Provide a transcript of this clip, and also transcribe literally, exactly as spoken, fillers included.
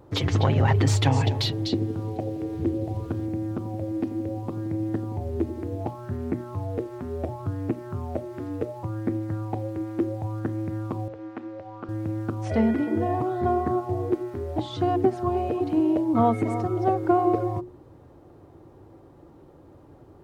For you at the start. Standing there alone, the ship is waiting, all systems are go.